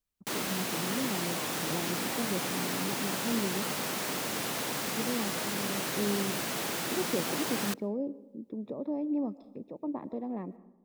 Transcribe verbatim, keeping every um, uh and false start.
Chị mà chị nói là chị làm những công việc mà nặng nhọc hơn mình ấy, thế nên là, ừm, lúc, kiểu, cũng từ từ chối, từng chỗ thôi ấy, nhưng mà cái chỗ con bạn tôi đang làm